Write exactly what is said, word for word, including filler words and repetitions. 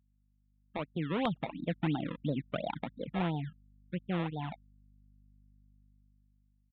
för tillåta, det kan man ju bli på faktiskt. Ja, ja. Det kan jag